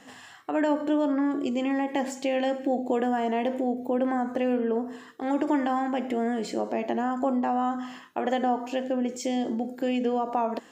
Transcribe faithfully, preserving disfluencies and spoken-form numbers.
അപ്പോൾ ഡോക്ടർ പറഞ്ഞു ഇതിനുള്ള ടെസ്റ്റുകൾ പൂക്കോട് വയനാട് പൂക്കോട് മാത്രമേ ഉള്ളൂ, അങ്ങോട്ട് കൊണ്ടുപോകാൻ പറ്റുമോ എന്ന് ചോദിച്ചു. അപ്പോൾ ഏട്ടനാ കൊണ്ടുപോവാം, അവിടുത്തെ ഡോക്ടറൊക്കെ വിളിച്ച് ബുക്ക് ചെയ്തു. അപ്പോൾ അവിടെ